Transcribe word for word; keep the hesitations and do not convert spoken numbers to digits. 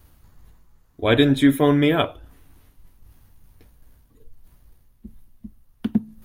Why didn't you phone me up?